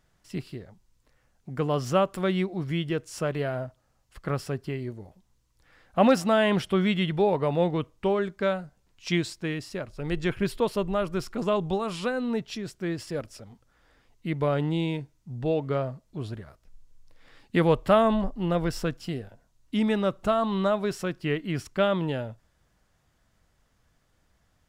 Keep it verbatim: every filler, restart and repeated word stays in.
стихе. «Глаза твои увидят царя в красоте его». А мы знаем, что видеть Бога могут только чистые сердцем. Ведь же Христос однажды сказал: «Блаженны чистые сердцем, ибо они Бога узрят». И вот там на высоте, именно там на высоте из камня